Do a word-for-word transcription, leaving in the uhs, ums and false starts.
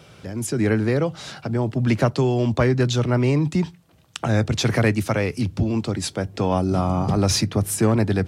A dire il vero, abbiamo pubblicato un paio di aggiornamenti eh, per cercare di fare il punto rispetto alla, alla situazione delle